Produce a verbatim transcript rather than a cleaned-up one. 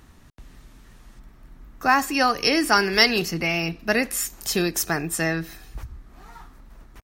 Glass eel is on the menu today, but it's too expensive.